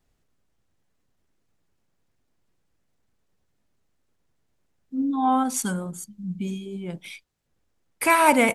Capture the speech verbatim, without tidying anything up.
Nossa, não sabia. Cara,